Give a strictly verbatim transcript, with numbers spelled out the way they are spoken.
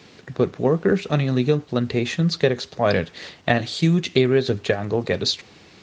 But workers on illegal plantations get exploited, and huge areas of jungle get destroyed.